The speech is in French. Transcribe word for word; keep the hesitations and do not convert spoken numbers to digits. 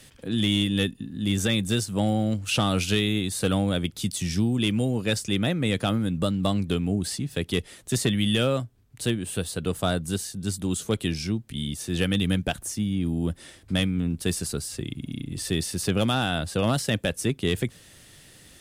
les, les, les indices vont changer selon avec qui tu joues. Les mots restent les mêmes, mais il y a quand même une bonne banque de mots aussi. Fait que, tu sais, celui-là, tu sais, ça, ça doit faire dix douze fois que je joue, puis c'est jamais les mêmes parties ou même, tu sais, c'est ça. C'est, c'est, c'est, c'est, vraiment, c'est vraiment sympathique. Et effectivement,